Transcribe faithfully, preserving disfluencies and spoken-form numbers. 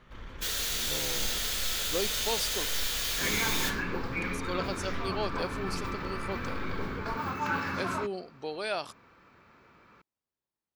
לא יתפוס אותו. אז כל אחד צריך לראות איפה הוא עושה את הבריחות האלה. איפה הוא בורח.